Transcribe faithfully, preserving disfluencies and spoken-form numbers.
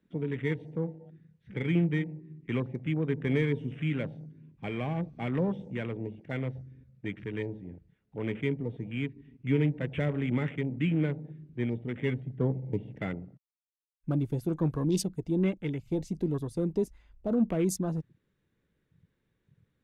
del ejército se rinde el objetivo de tener en sus filas a, la, a los y a las mexicanas de excelencia, con ejemplo a seguir y una intachable imagen digna de nuestro ejército mexicano. Manifestó el compromiso que tiene el ejército y los docentes para un país más